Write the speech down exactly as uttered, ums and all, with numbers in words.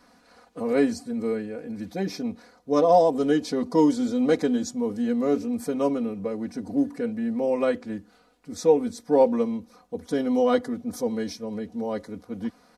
raised in the uh, invitation, what are the nature, causes, and mechanisms of the emergent phenomenon by which a group can be more likely to solve its problem, obtain a more accurate information, or make more accurate predictions?